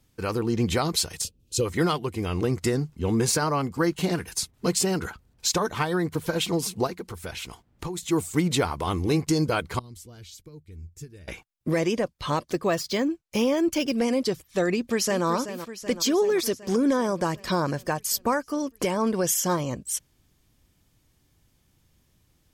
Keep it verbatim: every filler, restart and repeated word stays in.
at other leading job sites. So if you're not looking on LinkedIn, you'll miss out on great candidates like Sandra. Start hiring professionals like a professional. Post your free job on linkedin dot com slash spoken today. Ready to pop the question and take advantage of thirty percent off? The jewelers at Blue Nile dot com have got sparkle down to a science